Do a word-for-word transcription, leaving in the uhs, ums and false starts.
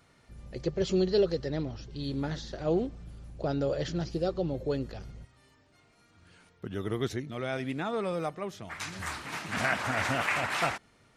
Hay que presumir de lo que tenemos, y más aún cuando es una ciudad como Cuenca. Pues yo creo que sí. ¿No lo he adivinado lo del aplauso?